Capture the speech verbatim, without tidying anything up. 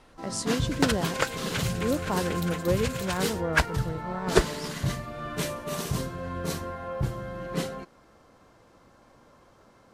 As soon as you do that, you will find that you have ridden around the world in twenty-four hours.